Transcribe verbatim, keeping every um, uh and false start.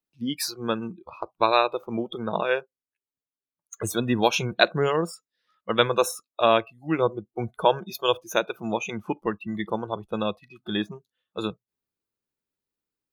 Leaks, man hat, war der Vermutung nahe, es werden die Washington Admirals, weil wenn man das äh, gegoogelt hat mit .com, ist man auf die Seite vom Washington Football Team gekommen, habe ich dann einen Artikel gelesen, also